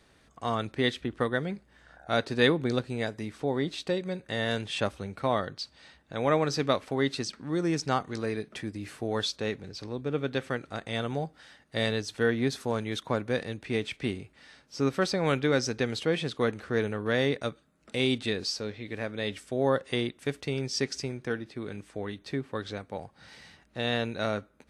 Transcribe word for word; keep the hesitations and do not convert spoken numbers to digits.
On P H P programming. Uh, today we'll be looking at the for each statement and shuffling cards. And what I want to say about for each is really is not related to the for statement. It's a little bit of a different uh, animal, and it's very useful and used quite a bit in P H P. So the first thing I want to do as a demonstration is go ahead and create an array of ages. So you could have an age four, eight, fifteen, sixteen, thirty-two, and forty-two, for example. And uh,